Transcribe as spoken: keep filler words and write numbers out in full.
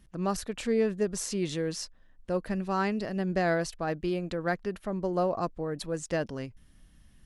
The musketry of the besiegers, though confined and embarrassed by being directed from below upwards, was deadly.